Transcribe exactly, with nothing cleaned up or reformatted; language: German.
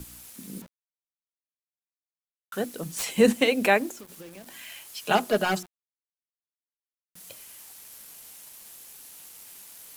Schritt und in Gang zu bringen. Ich glaube, da darfst